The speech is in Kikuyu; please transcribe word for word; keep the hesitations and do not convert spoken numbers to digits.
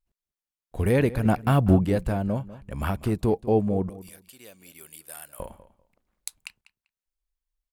Kũrerĩkana ambunge atano nĩ mahakĩtwo o mũndũ gĩa kĩrĩa mirioni ithano.